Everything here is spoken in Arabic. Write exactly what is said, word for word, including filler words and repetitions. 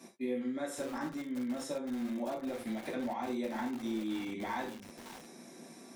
مثلا عندي مثلا مقابلة في مكان معين، عندي ميعاد